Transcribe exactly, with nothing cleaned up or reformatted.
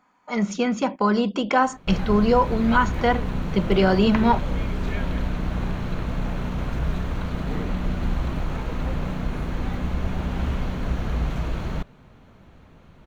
En Ciencias Políticas estudió un máster de periodismo.